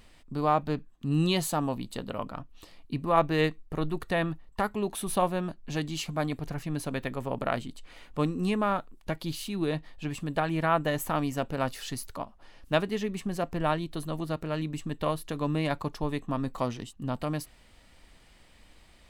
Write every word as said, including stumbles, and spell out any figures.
byłaby niesamowicie droga i byłaby produktem tak luksusowym, że dziś chyba nie potrafimy sobie tego wyobrazić, bo nie ma takiej siły, żebyśmy dali radę sami zapylać wszystko. Nawet jeżeli byśmy zapylali, to znowu zapylalibyśmy to, z czego my jako człowiek mamy korzyść. Natomiast